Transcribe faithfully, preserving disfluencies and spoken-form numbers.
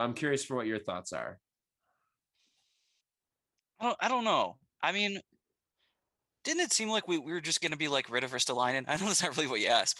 I'm curious for what your thoughts are. I don't, I don't know. I mean, didn't it seem like we, we were just going to be like rid of Ristolainen? I know that's not really what you asked,